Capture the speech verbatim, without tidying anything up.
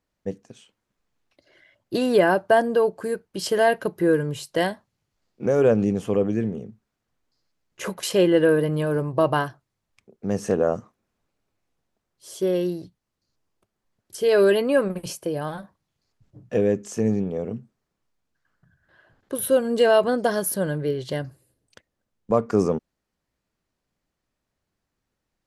Demektir. İyi ya, ben de okuyup bir şeyler kapıyorum işte. Ne öğrendiğini sorabilir miyim? Çok şeyler öğreniyorum baba. Mesela Şey, şey öğreniyorum işte ya. evet seni dinliyorum. Bu sorunun cevabını daha sonra vereceğim. Bak kızım,